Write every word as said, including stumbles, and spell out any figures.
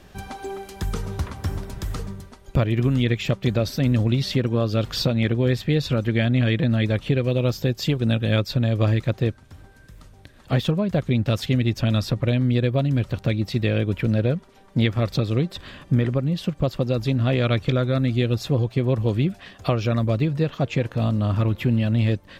Բարիրգուն երեք շաբթի տասնինը հուլիս երկու հազար քսաներկու S B S ռադիոգյանի հայրեն այդակիրը պատրաստեց եւ կներկայացնե Վահե Կատեփ։ Այսօրվա այդակրի ընթացքի մեդիցինասապրեմ Երևանի մեր թղթագիտի դերակցությունները եւ հարցազրույց Մելբուրնի Սուրբ Աստվածածին հայ առաքելական եկեղեցու հոգեվոր հովիվ արժանապատիվ Դեր Խաչեր Քահանա Հարությունյանի հետ